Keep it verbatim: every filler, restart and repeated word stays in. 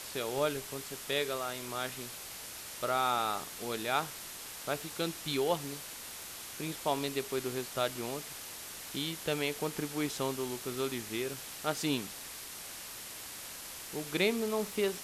você olha, quando você pega lá a imagem pra olhar, vai ficando pior, né? Principalmente depois do resultado de ontem. E também a contribuição do Lucas Oliveira. Assim, o Grêmio não fez